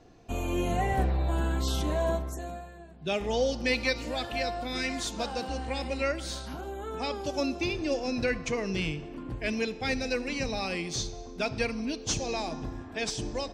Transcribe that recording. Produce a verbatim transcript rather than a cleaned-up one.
The road may get rocky at times, but the two travelers have to continue on their journey and will finally realize that their mutual love has brought